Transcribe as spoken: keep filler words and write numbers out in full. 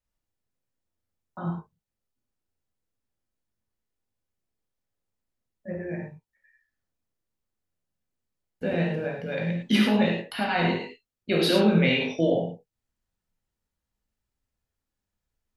啊，对对对对对，因为他有时候会没货。